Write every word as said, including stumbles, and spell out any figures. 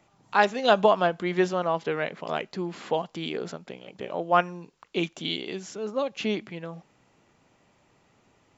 I think I bought my previous one off the rack for like two forty or something like that, or one eighty. It's, it's not cheap, you know.